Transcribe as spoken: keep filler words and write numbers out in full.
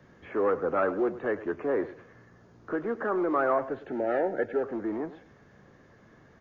sure that I would take your case. Could you come to my office tomorrow at your convenience?